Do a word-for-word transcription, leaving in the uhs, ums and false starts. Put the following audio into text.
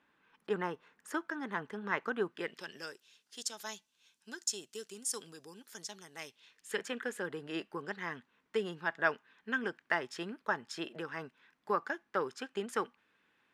Điều này giúp các ngân hàng thương mại có điều kiện thuận lợi khi cho vay. Mức chỉ tiêu tín dụng mười bốn phần trăm lần này dựa trên cơ sở đề nghị của ngân hàng, tình hình hoạt động, năng lực tài chính, quản trị, điều hành của các tổ chức tín dụng.